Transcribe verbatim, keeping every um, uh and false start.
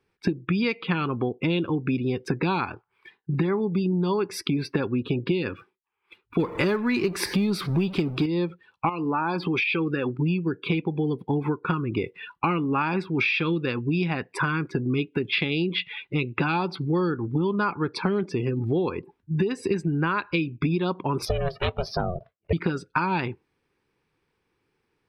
to be accountable and obedient to God. There will be no excuse that we can give. For every excuse we can give, our lives will show that we were capable of overcoming it. Our lives will show that we had time to make the change, and God's word will not return to him void. This is not a beat up on sinners episode, because I